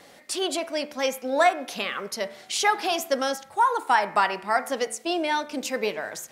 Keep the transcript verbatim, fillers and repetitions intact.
strategically placed leg cam to showcase the most qualified body parts of its female contributors.